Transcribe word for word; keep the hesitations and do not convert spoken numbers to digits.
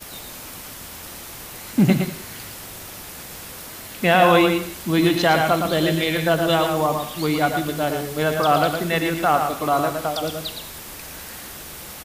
क्या वही वही जो चार साल पहले मेरे साथ हुआ वो आप वही आप ही बता रहे हो। मेरा थोड़ा अलग सिनेरियो था, आपका थोड़ा अलग था।